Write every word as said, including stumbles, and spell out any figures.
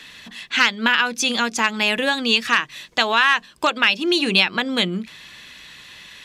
หันมาเอาจริงเอาจังในเรื่องนี้ค่ะแต่ว่ากฎหมายที่มีอยู่เนี่ยมันเหมือน